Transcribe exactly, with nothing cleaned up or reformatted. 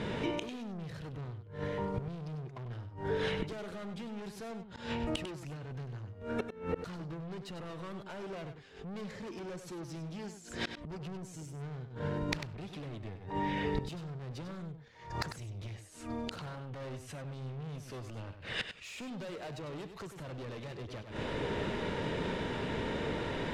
eng mehribon mening onam. Gar g'amgin yursam ko'zlarida nam. Qalbimni charog'on aylar mehri ila so'zingiz. Bugun sizni tabriklaydi jonajon qizingiz. Qanday samimiy so'zlar, shunday ajoyib qiz tarbiyalagan ekan.